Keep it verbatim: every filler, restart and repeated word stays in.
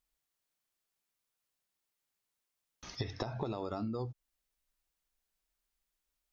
Estás colaborando